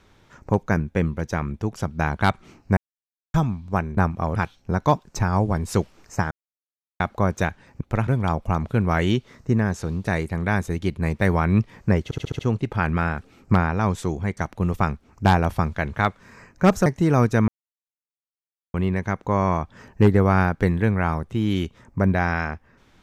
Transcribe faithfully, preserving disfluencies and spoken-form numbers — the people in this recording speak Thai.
พบกันเป็นประจำทุกสัปดาห์ครับในค่ำวันนำเอาหัดแล้วก็เช้าวันศุกร์สามครับก็จะพระเรื่องราวความเคลื่อนไหวที่น่าสนใจทางด้านเศรษฐกิจในไต้หวันในช่วงที่ผ่านมามาเล่าสู่ให้กับคุณผู้ฟังได้รับฟังกันครับครับสักที่เราจะมาวันนี้นะครับก็เรียกได้ว่าเป็นเรื่องราวที่บรรดา